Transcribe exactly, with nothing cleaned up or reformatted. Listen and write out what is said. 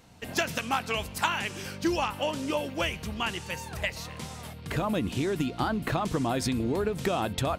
It's just a matter of time. You are on your way to manifestation. Come and hear the uncompromising Word of God taught